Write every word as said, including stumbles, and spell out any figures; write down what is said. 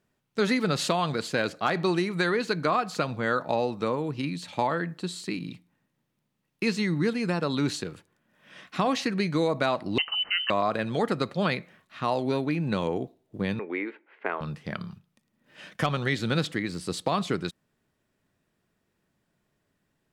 There's even a song that says, I believe there is a God somewhere, although he's hard to see. Is he really that elusive? How should we go about looking at God? And more to the point, how will we know when we've found him? Come and Reason Ministries is the sponsor of this